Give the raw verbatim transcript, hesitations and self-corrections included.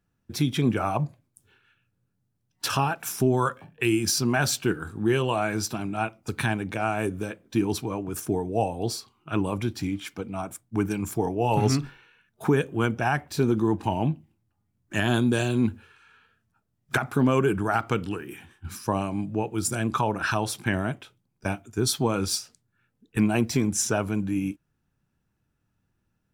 teaching job, taught for a semester, realized I'm not the kind of guy that deals well with four walls. I love to teach, but not within four walls. Mm-hmm. Quit, went back to the group home, and then got promoted rapidly from what was then called a house parent. That this was in nineteen seventy.